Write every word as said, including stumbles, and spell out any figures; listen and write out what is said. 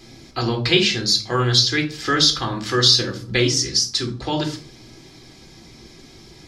Allocations are on a strict first-come, first-served basis to qualify